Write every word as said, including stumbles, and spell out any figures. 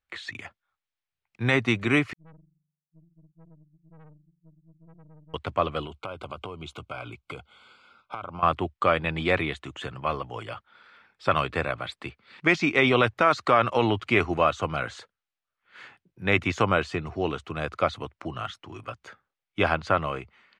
keksiä. Neiti Griffin, mutta palvellut taitava toimistopäällikkö, harmaatukkainen järjestyksen valvoja, sanoi terävästi. Vesi ei ole taaskaan ollut kiehuvaa, Somers. Neiti Somersin huolestuneet kasvot punastuivat, ja hän sanoi,